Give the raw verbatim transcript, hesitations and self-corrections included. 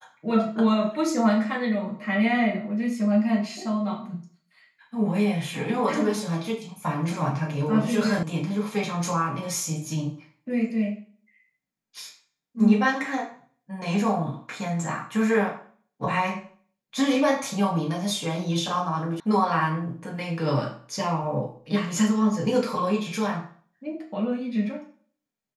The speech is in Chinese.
我我不喜欢看那种谈恋爱的，我就喜欢看烧脑的。我也是，因为我特别喜欢剧情反转，他给我啊，就是很对点，他就非常抓那个吸睛。对对，你一般看哪种片子啊？就是我还就是一般挺有名的，他悬疑烧脑的，诺兰的那个叫呀，一下子忘记了那个陀螺一直转，那陀螺一直转。